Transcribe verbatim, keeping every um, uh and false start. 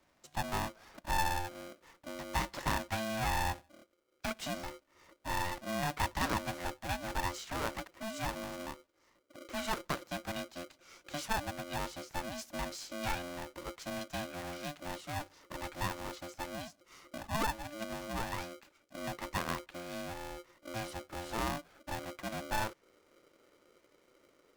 notamment euh, être un pays euh, petit, euh, incapable de développer des relations avec plusieurs mouvements, plusieurs partis politiques qui soient de violence islamiste, même s'il y a une proximité idéologique, bien sûr, avec la violence islamiste, ou avec des mouvements laïcs, incapable d'accueillir des opposants de tous les bords.